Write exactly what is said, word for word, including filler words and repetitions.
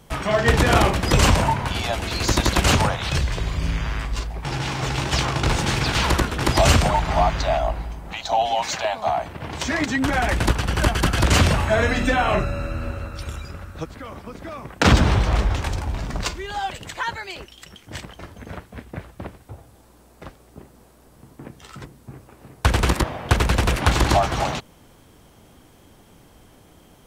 Target down. E M P systems ready. Hardpoint locked down. V TOL on standby. Changing mag. Enemy down. Let's go. Let's go. Reloading. Cover me. Hardpoint.